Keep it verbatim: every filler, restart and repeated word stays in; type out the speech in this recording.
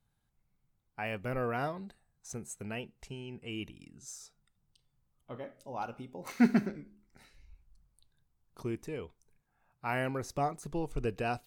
I have been around since the nineteen eighties. Okay, a lot of people. Clue two. I am responsible for the death